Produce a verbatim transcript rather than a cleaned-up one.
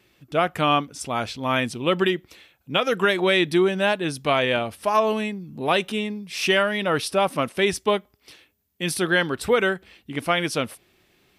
dot com slash Lions of Liberty. Another great way of doing that is by uh, following, liking, sharing our stuff on Facebook, Instagram, or Twitter. You can find us on